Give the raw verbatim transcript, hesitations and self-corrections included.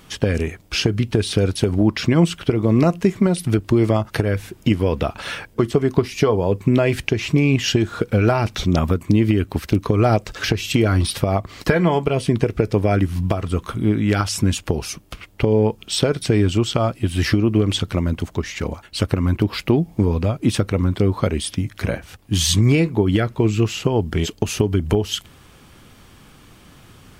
cztery. Przebite serce włócznią, z którego natychmiast wypływa krew i woda. Ojcowie Kościoła od najwcześniejszych lat, nawet nie wieków, tylko lat chrześcijaństwa, ten obraz interpretowali w bardzo jasny sposób. To serce Jezusa jest źródłem sakramentów Kościoła. Sakramentu chrztu, woda i sakramentu Eucharystii, krew. Z Niego jako z osoby, z osoby boskiej,